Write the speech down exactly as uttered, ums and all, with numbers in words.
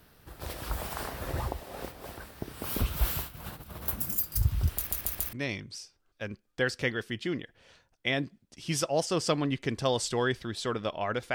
Names. And there's Ken Griffey Junior And he's also someone you can tell a story through sort of the artifact